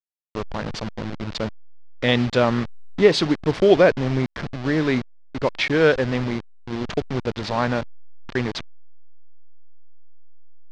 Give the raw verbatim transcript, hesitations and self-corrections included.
were playing somewhere in the team. And um, yeah, so we, before that, and then we really we got sure, and then we, we were talking with the designer,